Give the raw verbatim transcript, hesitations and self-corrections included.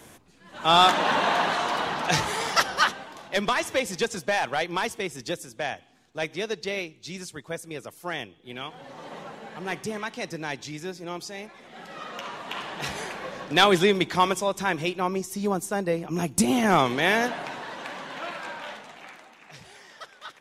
Uh, and MySpace is just as bad, right? MySpace is just as bad. Like the other day, Jesus requested me as a friend, you know? I'm like, damn, I can't deny Jesus, you know what I'm saying? Now he's leaving me comments all the time, hating on me. See you on Sunday. I'm like, damn, man.